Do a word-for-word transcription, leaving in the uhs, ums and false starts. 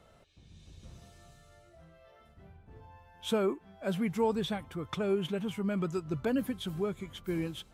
So, as we draw this act to a close, let us remember that the benefits of work experience